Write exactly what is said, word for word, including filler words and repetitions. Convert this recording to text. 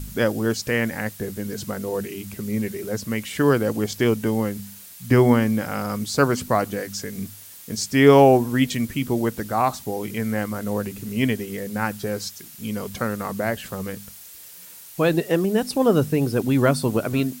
that we're staying active in this minority community. Let's make sure that we're still doing doing um, service projects and and still reaching people with the gospel in that minority community, and not just, you know, turning our backs from it. Well, I mean, that's one of the things that we wrestled with. I mean,